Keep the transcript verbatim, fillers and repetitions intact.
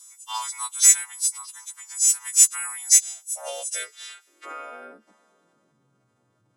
Well, it's not the same, it's not going to be the same experience for all of them, but